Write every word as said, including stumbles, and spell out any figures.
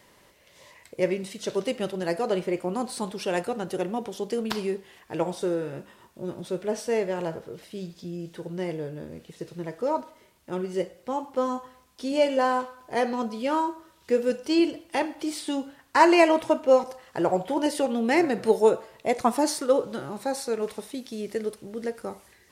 Il y avait une fiche à côté, puis on tournait la corde, il fallait qu'on entre sans toucher à la corde naturellement pour sauter au milieu. Alors on se, on, on se plaçait vers la fille qui tournait, le, le, qui faisait tourner la corde, et on lui disait « Pampan, qui est là? Un mendiant? Que veut-il? Un petit sou. Allez à l'autre porte. » Alors on tournait sur nous-mêmes pour être en face, en face l'autre fille qui était de l'autre bout de la corde.